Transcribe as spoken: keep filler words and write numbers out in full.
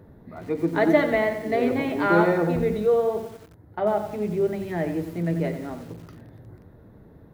अच्छा मैं नहीं नहीं आपकी वीडियो अब आपकी वीडियो नहीं आ रही है इसलिए मैं कह रही हूँ आपको।